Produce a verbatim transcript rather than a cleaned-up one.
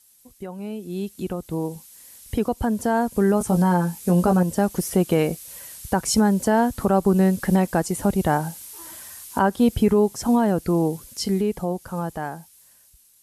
명예의 이익 잃어도 비겁한 자 물러서나 용감한 자 굳세게 낙심한 자 돌아보는 그날까지 서리라. 악이 비록 성하여도 진리 더욱 강하다.